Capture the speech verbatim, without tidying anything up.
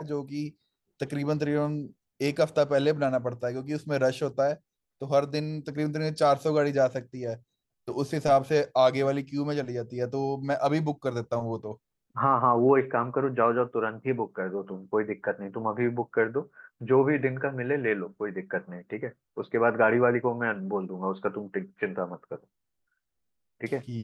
जो कि तकरीबन तकरीबन एक हफ्ता पहले बनाना पड़ता है, क्योंकि उसमें रश होता है। तो हर दिन तकरीबन तकरीबन चार सौ गाड़ी जा सकती है, तो उस हिसाब से आगे वाली क्यू में चली जाती है। तो मैं अभी बुक कर देता हूँ वो। तो हाँ हाँ, वो एक काम करो, जाओ जाओ तुरंत ही बुक कर दो तुम, कोई दिक्कत नहीं, तुम अभी बुक कर दो, जो भी दिन का मिले ले लो, कोई दिक्कत नहीं, ठीक है। उसके बाद गाड़ी वाली को मैं बोल दूंगा, उसका तुम चिंता मत करो, ठीक है।